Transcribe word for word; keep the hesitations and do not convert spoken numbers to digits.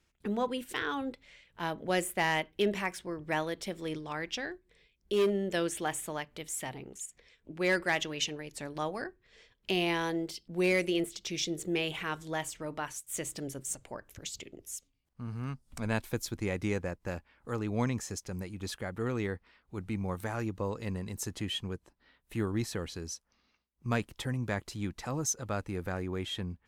And what we found uh, was that impacts were relatively larger in those less selective settings, where graduation rates are lower and where the institutions may have less robust systems of support for students. Mm-hmm. And that fits with the idea that the early warning system that you described earlier would be more valuable in an institution with fewer resources. Mike, turning back to you, tell us about the evaluation